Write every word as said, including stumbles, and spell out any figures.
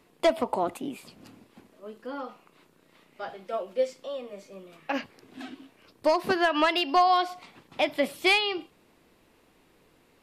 difficulties. Here we go. About to dunk this and this in there. Uh, both of the money balls, it's the same